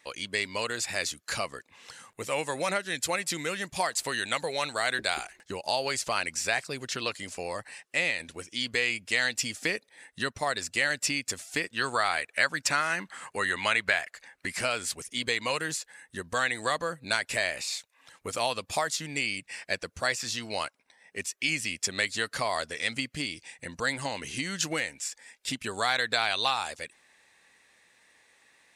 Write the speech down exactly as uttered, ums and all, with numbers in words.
Well, eBay Motors has you covered. With over one hundred twenty-two million parts for your number one ride or die, you'll always find exactly what you're looking for. And with eBay Guarantee Fit, your part is guaranteed to fit your ride every time or your money back. Because with eBay Motors, you're burning rubber, not cash. With all the parts you need at the prices you want, it's easy to make your car the M V P and bring home huge wins. Keep your ride or die alive at